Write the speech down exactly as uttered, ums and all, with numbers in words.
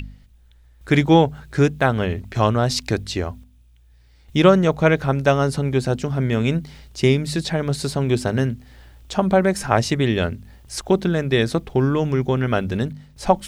그리고 그 땅을 변화시켰지요. 이런 역할을 감당한 선교사 중 한 명인 제임스 찰머스 선교사는 천팔백사십일 년 스코틀랜드에서 돌로 물건을 만드는 석쇠